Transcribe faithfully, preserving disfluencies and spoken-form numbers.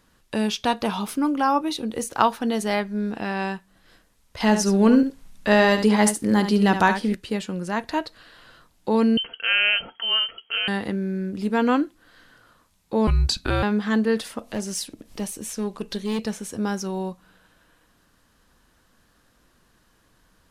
äh, Stadt der Hoffnung, glaube ich, und ist auch von derselben äh, Person. Äh, die heißt Nadine Labaki, wie Pia schon gesagt hat. Und äh, im Libanon. Und ähm, handelt, also es, das ist so gedreht, dass es immer so